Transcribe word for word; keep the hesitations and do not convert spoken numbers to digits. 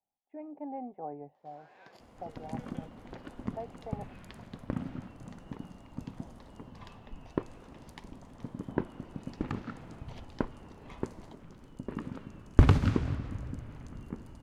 Drink and enjoy yourself, said Rasmus, focusing at